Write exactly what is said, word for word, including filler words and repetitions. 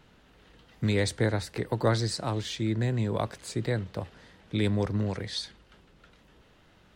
Mi esperas ke okazis al ŝi neniu akcidento, li murmuris.